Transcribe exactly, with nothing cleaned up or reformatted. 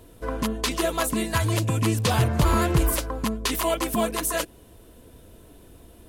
D J Maslin and him do this bad habits. Before, before them sell